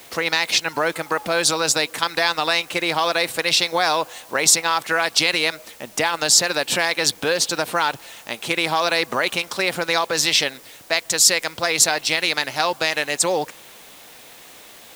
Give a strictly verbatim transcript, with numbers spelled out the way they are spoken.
Prem Action and Broken Proposal as they come down the lane. Kitty Holiday finishing well, racing after Argentium, and down the centre of the track has Burst to the front, and Kitty Holiday breaking clear from the opposition. Back to second place, Argentium and Hellbent, and it's all